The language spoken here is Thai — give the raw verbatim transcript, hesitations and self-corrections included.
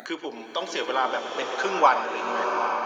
คือผมต้องเสียเวลาแบบเป็นครึ่งวันอะไรอย่างเงี้ย